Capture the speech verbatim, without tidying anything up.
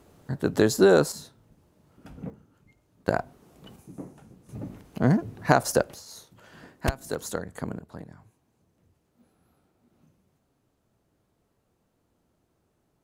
that there's this, that. All right, half steps. Half steps starting to come into play now.